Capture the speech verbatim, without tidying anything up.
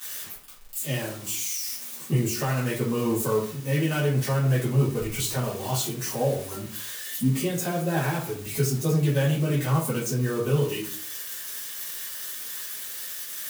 And he was trying to make a move, or maybe not even trying to make a move, but he just kind of lost control. And you can't have that happen because it doesn't give anybody confidence in your ability.